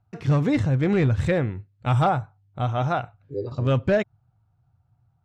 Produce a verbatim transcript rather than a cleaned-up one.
קרבי חייבים להילחם. אהה, אהה, אבל הפרק